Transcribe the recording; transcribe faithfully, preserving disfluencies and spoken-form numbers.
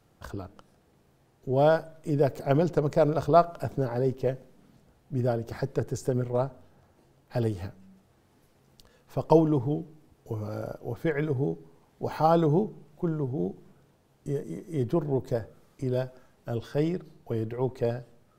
أخلاق، وإذا عملت مكان الأخلاق أثنى عليك بذلك حتى تستمر عليها. فقوله وفعله وحاله كله يجرك إلى الخير ويدعوك